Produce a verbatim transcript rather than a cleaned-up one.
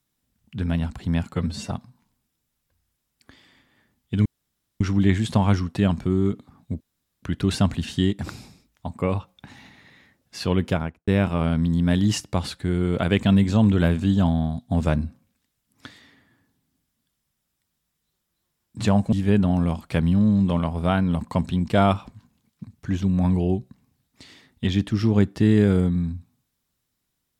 de manière primaire comme ça. Et donc, je voulais juste en rajouter un peu, ou plutôt simplifier encore, sur le caractère minimaliste, parce que avec un exemple de la vie en, en van. Des gens qui vivaient dans leur camion, dans leur van, leur camping-car, plus ou moins gros. Et j'ai toujours été euh,